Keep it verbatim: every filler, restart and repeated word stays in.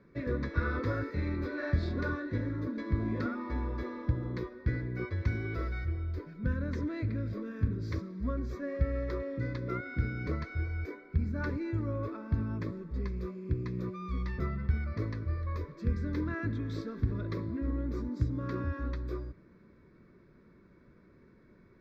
I'm an Englishman in New York. If manners make us manners, someone say he's our hero of the day. It takes a man to suffer ignorance and smile.